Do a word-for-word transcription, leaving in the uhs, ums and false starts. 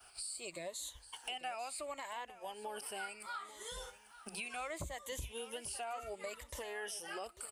See you guys. And I also want to add one more thing. You notice that this movement style will make players look